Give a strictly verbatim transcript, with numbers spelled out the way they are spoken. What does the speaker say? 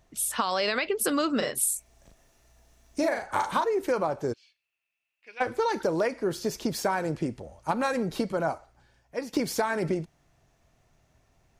Holly. They're making some movements. Yeah. How do you feel about this? Because I feel like the Lakers just keep signing people. I'm not even keeping up. They just keep signing people.